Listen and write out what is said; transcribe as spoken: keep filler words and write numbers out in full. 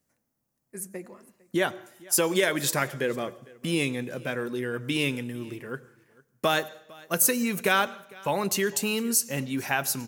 is a big one. Yeah. So yeah, we just talked a bit about being a better leader, being a new leader. But let's say you've got volunteer teams and you have some